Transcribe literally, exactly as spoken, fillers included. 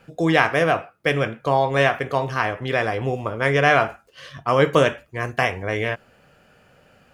กูอยากได้แบบเป็นเหมือนกองเลยอ่ะเป็นกองถ่ายแบบมีหลายๆมุมอ่ะแม่งจะได้แบบเอาไว้เปิดงานแต่งอะไรเงี้ย